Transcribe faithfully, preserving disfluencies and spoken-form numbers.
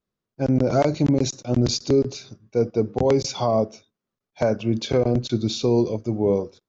And the alchemist understood that the boy's heart had returned to the soul of the world.